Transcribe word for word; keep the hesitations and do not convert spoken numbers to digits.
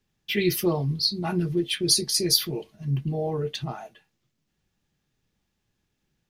Three films, none of which were successful, and Moore retired.